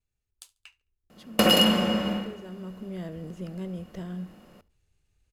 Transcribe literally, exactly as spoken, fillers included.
kikumi na ibiri za makumi abiri nizinga n'itaano